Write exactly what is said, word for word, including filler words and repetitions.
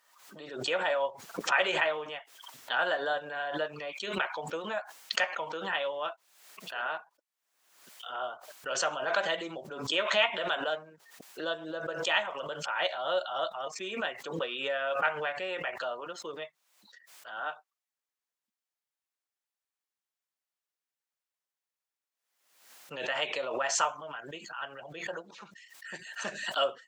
đi đường chéo hai ô, phải đi hai ô nha. Đó là lên lên ngay trước mặt con tướng á, cách con tướng hai ô á. Đó. Ờ, rồi xong rồi nó có thể đi một đường chéo khác để mà lên lên lên bên trái hoặc là bên phải ở ở ở phía mà chuẩn bị uh, băng qua cái bàn cờ của đối phương ấy. Đó. Người ta hay kêu là qua sông á, mà anh biết anh không biết có đúng không? ừ